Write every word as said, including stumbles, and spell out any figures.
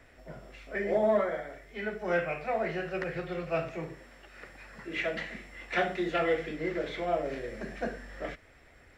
O, il ne pouvait pas travailler avec autant de sous. Quand ils avaient fini le soir,